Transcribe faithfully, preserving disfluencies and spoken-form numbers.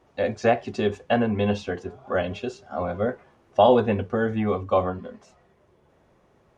The executive and administrative branches, however, fall within the purview of government.